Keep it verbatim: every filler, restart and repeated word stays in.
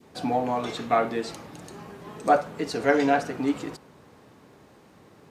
Small knowledge about this, but it's a very nice technique. It's